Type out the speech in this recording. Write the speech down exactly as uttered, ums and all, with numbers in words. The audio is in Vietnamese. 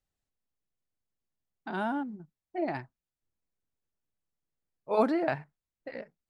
À, thế à? Ồ, thế à? Thế à?